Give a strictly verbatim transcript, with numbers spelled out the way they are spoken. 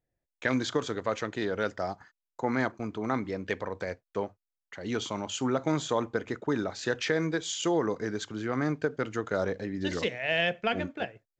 che è un discorso che faccio anche io in realtà, come appunto un ambiente protetto. Cioè io sono sulla console perché quella si accende solo ed esclusivamente per giocare ai videogiochi. Sì, sì, è plug and play.